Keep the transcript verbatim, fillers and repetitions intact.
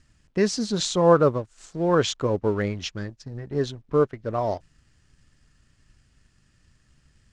This is a sort of a fluoroscope arrangement, and it isn't perfect at all.